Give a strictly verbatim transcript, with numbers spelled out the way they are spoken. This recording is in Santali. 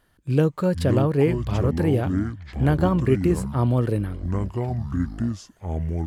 ᱞᱟᱹᱣᱠᱟᱹ ᱪᱟᱞᱟᱣ ᱨᱮ ᱵᱷᱟᱨᱚᱛ ᱨᱮᱭᱟᱜ ᱱᱟᱜᱟᱢ ᱵᱨᱤᱴᱤᱥ ᱟᱢᱚᱞ ᱨᱮᱱᱟᱜ